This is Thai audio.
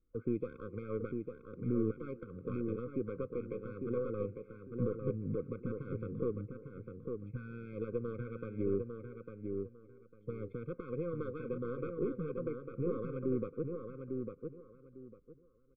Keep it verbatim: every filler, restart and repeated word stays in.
ก็คือจะออกแนวแบบดูใต้ต่ำกว่าแต่ก็คือมันก็เป็นไปตามเรียกว่าอะไรบทบทบรรทัดฐานสังคมบรรทัดฐานสังคมใช่เราจะมองท่ากตัญญูจะมองท่ากตัญญูใช่ใช่ถ้าต่างประเทศเรามองก็อาจจะมองแบบอุ้ยทำไมต้องไปแบบนึกออกว่ามันดูแบบนึกออกว่ามันดูแบบ